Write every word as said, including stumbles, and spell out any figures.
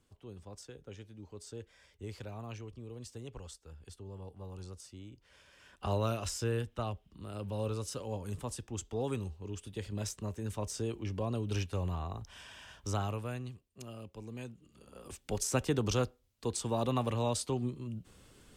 tu inflaci, takže ty důchodci, jejich reálná životní úroveň stejně poroste i s touhle valorizací, ale asi ta valorizace o inflaci plus polovinu růstu těch mezd nad inflaci už byla neudržitelná. Zároveň podle mě v podstatě dobře to, co vláda navrhla s tou